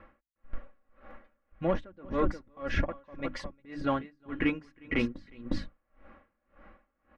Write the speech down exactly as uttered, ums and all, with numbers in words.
Most of the works are short comics based on Woodring's dreams.